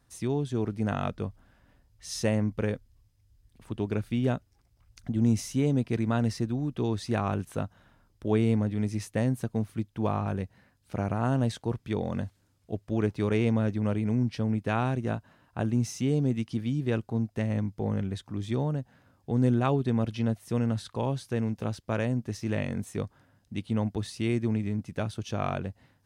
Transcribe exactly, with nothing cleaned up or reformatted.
e ordinato, sempre fotografia di un insieme che rimane seduto o si alza, poema di un'esistenza conflittuale fra rana e scorpione, oppure teorema di una rinuncia unitaria all'insieme di chi vive al contempo nell'esclusione o nell'autoemarginazione nascosta in un trasparente silenzio, di chi non possiede un'identità sociale,